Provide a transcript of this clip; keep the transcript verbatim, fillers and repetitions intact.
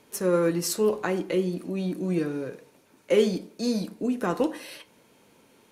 euh, les sons aïe, aïe, oui, oui, euh, aïe, i, oui, pardon.